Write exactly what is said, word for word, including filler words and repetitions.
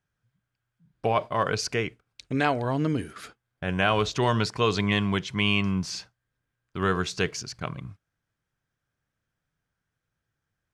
bought our escape. And now we're on the move. And now a storm is closing in, which means the River Styx is coming.